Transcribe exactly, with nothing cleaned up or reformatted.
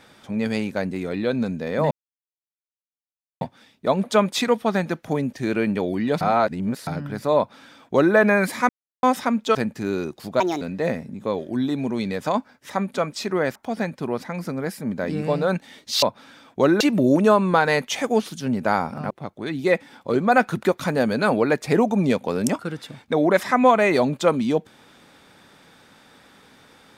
정례회의가 이제 열렸는데요. 네. 영 점 칠오 퍼센트 포인트를 이제 올렸습니다. 음. 그래서 원래는 삼 점 퍼센트 구간이었는데 이거 올림으로 인해서 삼 점 칠오에서 사 퍼센트로 상승을 했습니다. 예. 이거는 원래 십오 년 만에 최고 수준이다라고 어. 봤고요. 이게 얼마나 급격하냐면은 원래 제로 금리였거든요. 그렇죠. 근데 올해 삼월에 영 점 이오